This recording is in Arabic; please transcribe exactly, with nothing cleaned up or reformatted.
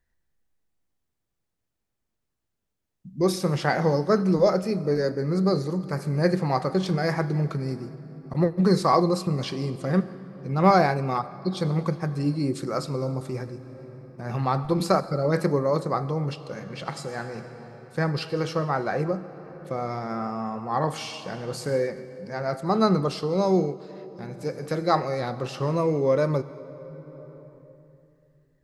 بص، مش عارف هو لغايه دلوقتي ب- بالنسبه للظروف بتاعت النادي، فما اعتقدش ان اي حد ممكن يجي، او ممكن يصعدوا ناس من الناشئين، فاهم؟ انما يعني ما اعتقدش ان ممكن حد يجي في الازمه اللي هم فيها دي. يعني هم عندهم سقف رواتب، والرواتب عندهم مش مش احسن يعني، فيها مشكله شويه مع اللعيبه. فما اعرفش يعني، بس يعني اتمنى ان برشلونه و يعني ت- ترجع، يعني برشلونه وريال مدريد.